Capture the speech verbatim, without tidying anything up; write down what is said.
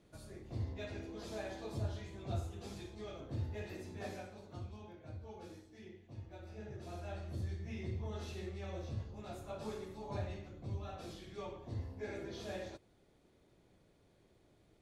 Я предвкушаю, что вся жизнь у нас не будет медом. Я для тебя готов намного, готова ли ты? Конфеты, подарки, цветы и прочая мелочь. У нас с тобой не фаворит, так мы ладно живем. Ты разрешаешь